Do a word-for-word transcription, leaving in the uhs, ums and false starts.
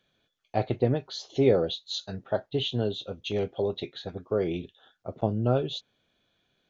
Academics, theorists, and practitioners of geopolitics have agreed upon no